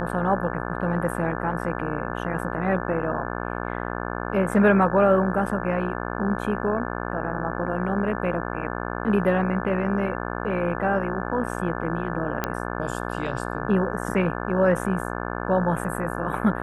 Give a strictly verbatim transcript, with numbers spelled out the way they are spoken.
o no, porque justamente ese alcance que llegas a tener, pero eh, siempre me acuerdo de un caso que hay un chico, que ahora no me acuerdo el nombre, pero que literalmente vende eh, cada dibujo siete mil dólares. Hostias, tú. Y vo- sí, y vos decís, ¿cómo haces eso?